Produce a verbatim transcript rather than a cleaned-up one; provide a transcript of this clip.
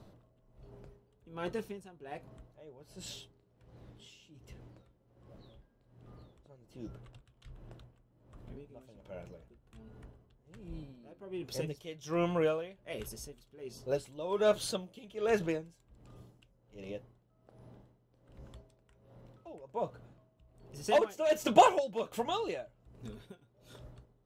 In my defense, I'm black. Hey, what's this? Sheet. It's on the tube. Maybe nothing apparently. Hey. That probably in the kids' room, really? Hey, it's the safest place. Let's load up some kinky lesbians. Idiot. Oh, a book. Is it oh, it's the, it's the butthole book from earlier.